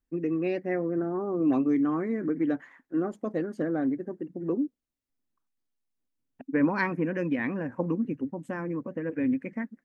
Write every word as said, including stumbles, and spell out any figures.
Đừng nghe theo nó mọi người nói, bởi vì là nó có thể nó sẽ là những cái thông tin không đúng. Về món ăn thì nó đơn giản là không đúng thì cũng không sao, nhưng mà có thể là về những cái khác